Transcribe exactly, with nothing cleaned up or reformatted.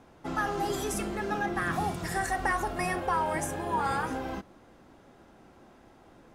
Pang naiisip ng mga tao. Nakakatakot na yung powers mo, ha?